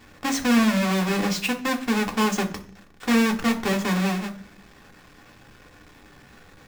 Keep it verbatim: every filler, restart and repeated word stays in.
This warning, however, is strictly for the closet, for your purpose only.